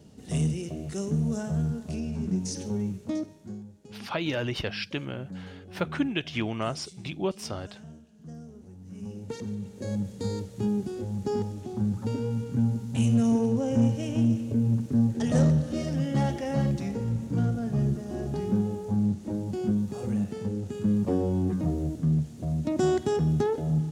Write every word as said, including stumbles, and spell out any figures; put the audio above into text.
Let it go, I'll get it straight. Feierlicher Stimme verkündet Jonas die Uhrzeit. Ain't no way I love you like I do, mama, like I do. All right.